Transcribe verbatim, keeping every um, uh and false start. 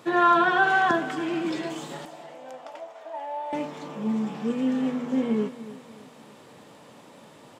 Lord Jesus, you heal me.